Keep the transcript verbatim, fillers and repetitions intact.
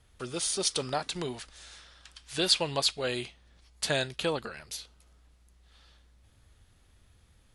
For this system not to move, this one must weigh ten kilograms.